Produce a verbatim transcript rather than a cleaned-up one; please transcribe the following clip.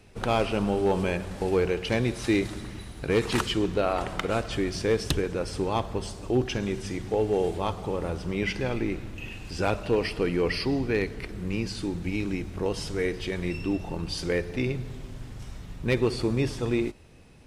kažem ovome, ovoj rečenici, reći ću da, braćo i sestre, da su apost, učenici ovo ovako razmišljali zato što još uvek nisu bili prosvećeni Duhom Svetim, nego su mislili